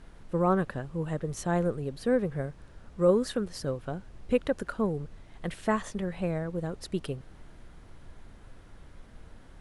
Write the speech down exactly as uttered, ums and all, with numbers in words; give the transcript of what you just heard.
Veronica, who had been silently observing her, rose from the sofa, picked up the comb, and fastened her hair without speaking.